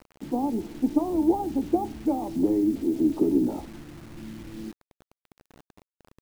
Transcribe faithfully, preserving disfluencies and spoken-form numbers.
Sorry, it's all it was, a dump job. Ray isn't good enough.